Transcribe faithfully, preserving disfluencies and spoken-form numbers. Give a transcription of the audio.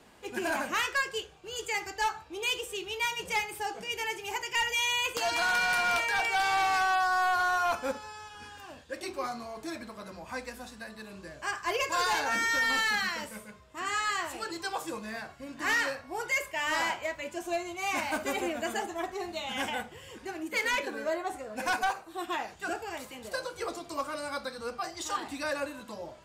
反抗期みーちゃんこと峯岸みなみちゃんにそっくりでおなじみ畑かおるです。結構あのテレビとかでも拝見させていただいてるんで、あ、ありがとうございます。はい、すごい似てますよね。本当に。あ、本当ですか。やっぱ一応それでねテレビに出させてもらってるんででも似てないとも言われますけどね。はい、どこが似てんだよ。来た時はちょっと分からなかったけど、やっぱり衣装に着替えられると